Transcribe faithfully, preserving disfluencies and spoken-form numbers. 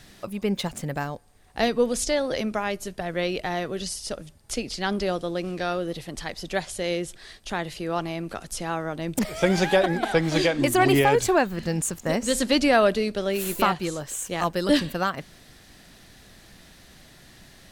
What have you been chatting about? Uh, well, we're still in Brides of Bury. Uh, we're just sort of teaching Andy all the lingo, the different types of dresses. Tried a few on him, got a tiara on him. Things are getting things are getting. Is there weird. Any photo evidence of this? There's a video, I do believe. Fabulous. Yes. Yeah. I'll be looking for that.